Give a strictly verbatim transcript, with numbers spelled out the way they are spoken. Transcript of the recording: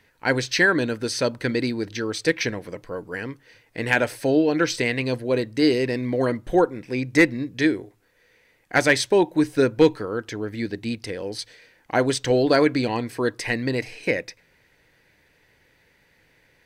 I was chairman of the subcommittee with jurisdiction over the program and had a full understanding of what it did and, more importantly, didn't do. As I spoke with the booker to review the details, I was told I would be on for a ten-minute hit.